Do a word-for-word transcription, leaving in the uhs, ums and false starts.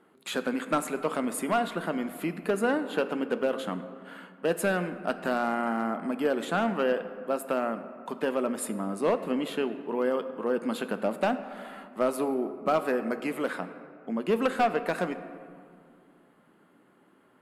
כשאתה נכנס לתוך המשימה, יש לך מין פיד כזה שאתה מדבר שם. בעצם אתה מגיע לשם ואז אתה כותב על המשימה הזאת, ומי שרואה רואה את מה שכתבת, ואז הוא בא ומגיב לך. הוא מגיב לך וככה